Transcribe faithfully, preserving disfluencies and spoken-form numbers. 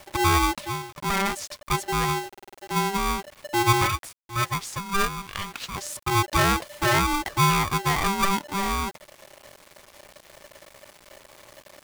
Last is my that's never someone anxious.